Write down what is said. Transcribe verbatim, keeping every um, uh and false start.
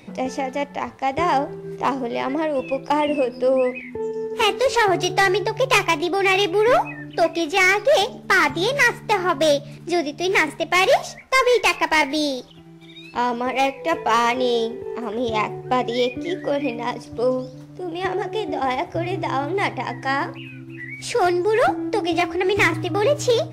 পঞ্চাশ হাজার টাকা দাও, তাহলে আমার উপকার হতো। এত সহজে তো আমি তোকে টাকা দিব না রে বুড়ো, তোকে যে আগে পা দিয়ে নাচতে হবে। যদি তুই নাচতে পারিস তবেই টাকা পাবি। আমার একটা পা নেই, আমি এক পা দিয়ে কি করে নাচবো? তুমি আমাকে দয়া করে দাও না টাকা। শোন বুড়ো, তোকে যখন আমি নাচতে বলেছি